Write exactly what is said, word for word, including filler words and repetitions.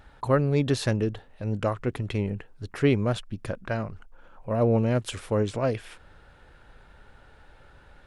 Accordingly descended, and the doctor continued, "The tree must be cut down, or I won't answer for his life."